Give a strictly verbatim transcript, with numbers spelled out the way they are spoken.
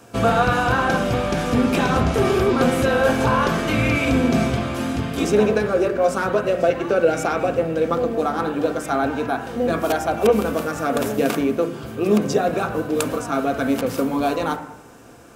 Di sini kita ngelihat kalau sahabat yang baik itu adalah sahabat yang menerima kekurangan dan juga kesalahan kita. Dan pada saat lo mendapatkan sahabat sejati itu, lo jaga hubungan persahabatan itu. Semoga aja